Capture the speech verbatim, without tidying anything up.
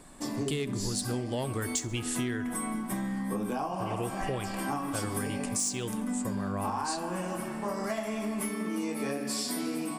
Gig was no longer to be feared. A little point had already concealed it from our eyes.